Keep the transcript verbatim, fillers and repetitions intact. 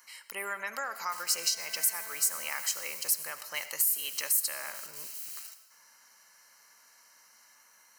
But I remember a conversation I just had recently, actually, and just I'm going to plant this seed just to